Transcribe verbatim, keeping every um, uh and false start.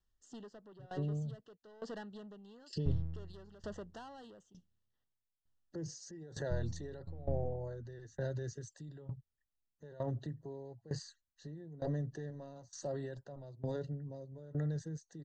sí los apoyaba. Él Mm, decía que todos eran bienvenidos, sí, que Dios los aceptaba y así. pues sí, o sea, él sí era como de esa, de ese estilo. Era un tipo, pues sí, una mente más abierta, más moderno, más moderno en ese estilo.